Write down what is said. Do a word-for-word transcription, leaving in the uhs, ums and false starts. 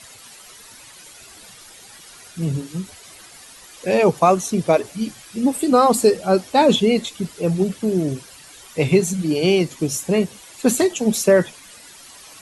Uhum. É, eu falo assim, cara, e, e no final, você, até a gente que é muito é resiliente com esse trem, você sente um certo